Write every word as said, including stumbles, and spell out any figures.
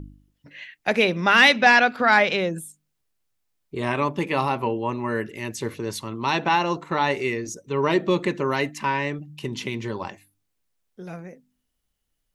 Okay, my battle cry is... Yeah, I don't think I'll have a one-word answer for this one. My battle cry is the right book at the right time can change your life. Love it.